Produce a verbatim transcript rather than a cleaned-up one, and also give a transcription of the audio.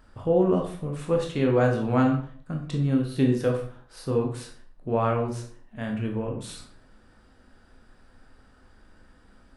Whole of her first year was one continuous series of sulks, quarrels, and revolts.